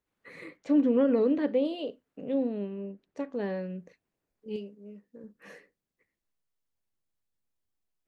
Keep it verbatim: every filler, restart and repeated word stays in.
Trông chúng nó lớn thật ấy, nhưng mà chắc là thì